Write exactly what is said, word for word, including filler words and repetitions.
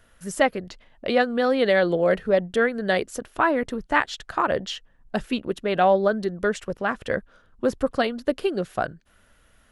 The second, a young millionaire lord who had during the night set fire to a thatched cottage, a feat which made all London burst with laughter, was proclaimed the king of fun.